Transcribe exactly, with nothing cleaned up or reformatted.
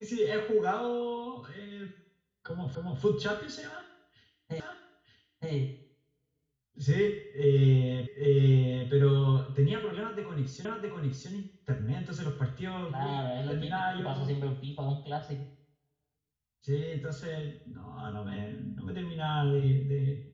Sí, he jugado. Eh, ¿Cómo, cómo? ¿Food Champions se llama? Sí. Sí, eh, eh, pero tenía problemas de conexión, de conexión a internet, entonces los partidos. Claro, es lo típico que pasa siempre en FIFA, un clásico. Sí, entonces no, no me, no me terminaba de, de,